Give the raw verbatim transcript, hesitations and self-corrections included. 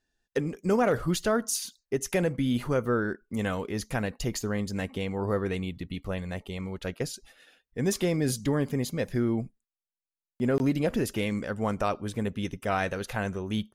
and no matter who starts, it's going to be whoever, you know, is kind of takes the reins in that game, or whoever they need to be playing in that game, which I guess in this game is Dorian Finney-Smith, who, you know, leading up to this game, everyone thought was going to be the guy that was kind of the leak,